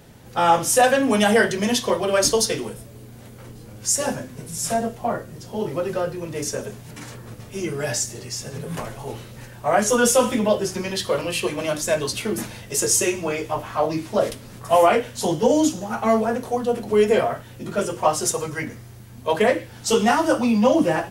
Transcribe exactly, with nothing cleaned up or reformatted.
Um, seven, when I hear a diminished chord, what do I associate it with? Seven. It's set apart. It's holy. What did God do on day seven? He rested. He set it apart. Holy. All right, so there's something about this diminished chord. I'm going to show you when you understand those truths. It's the same way of how we play. All right, so those why are why the chords are the way they are is because of the process of agreement. Okay, so now that we know that,